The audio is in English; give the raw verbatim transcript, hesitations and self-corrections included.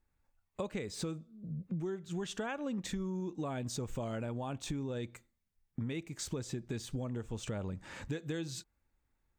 Okay, so we're we're straddling two lines so far, and I want to like make explicit this wonderful straddling. There's